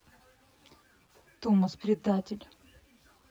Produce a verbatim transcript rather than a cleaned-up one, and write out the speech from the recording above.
томас предатель